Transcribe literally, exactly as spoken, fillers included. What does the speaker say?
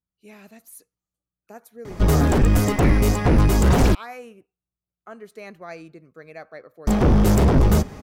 Yeah, that's that's really hard. I understand why you didn't bring it up right before that.